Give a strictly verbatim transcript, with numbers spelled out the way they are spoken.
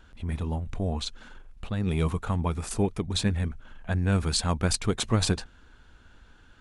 He made a long pause, plainly overcome by the thought that was in him, and nervous how best to express it.